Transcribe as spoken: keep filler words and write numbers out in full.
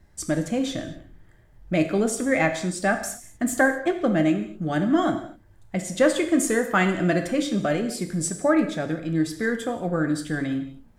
meditation. Make a list of your action steps and start implementing one a month. I suggest you consider finding a meditation buddy so you can support each other in your spiritual awareness journey.